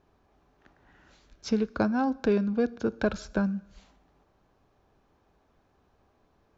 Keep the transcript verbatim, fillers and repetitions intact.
телеканал тнв татарстан